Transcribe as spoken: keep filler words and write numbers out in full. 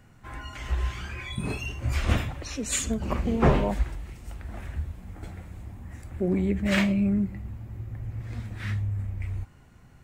This is so cool. Weaving.